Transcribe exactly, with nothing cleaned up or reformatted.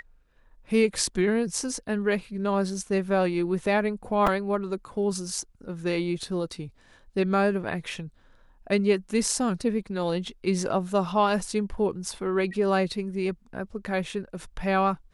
He experiences and recognizes their value without inquiring what are the causes of their utility, their mode of action, and yet this scientific knowledge is of the highest importance for regulating the application of power